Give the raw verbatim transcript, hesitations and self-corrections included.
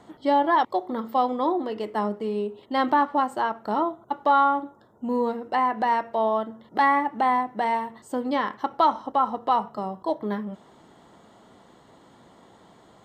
giờ ra cúc nà phong nó mấy cái tàu thì nam ba khoa sạp có apong mùa ba ba pon ba ba ba sống nhà hấp bò hấp bò hấp bò có cúc nàng